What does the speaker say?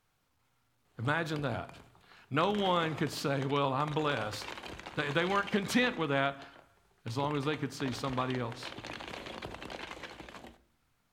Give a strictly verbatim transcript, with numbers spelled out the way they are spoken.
Imagine that. No one could say, well, I'm blessed. They, they weren't content with that as long as they could see somebody else.